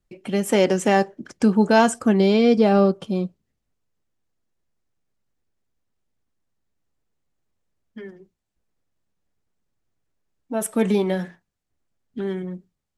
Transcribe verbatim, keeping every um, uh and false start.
crecer? O sea, ¿tú jugabas con ella o qué? Mm. Masculina. Mm.